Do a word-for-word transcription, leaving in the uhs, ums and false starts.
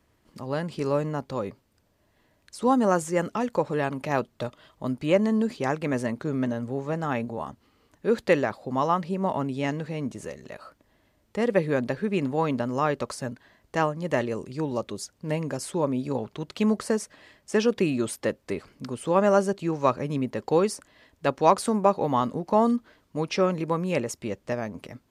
Olen Hiloina Toi. Suomalaisien alkoholin käyttö on pienennyt jälkimmäisen kymmenen vuoden aikua. Yhtellä humalanhimo on jäänyt entiselle. Tervehyöntä hyvinvoinnin laitoksen tällä nedälillä jullatus Nenga Suomi juo tutkimuksessa se jotijustetti, kun suomalaiset juovat enimite kois, da puaksumbak oman ukon, muchoin libo mielespiettävänke.